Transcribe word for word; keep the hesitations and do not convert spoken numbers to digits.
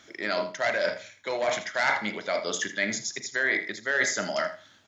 you know, try to go watch a track meet without those two things. It's, it's very, it's very similar.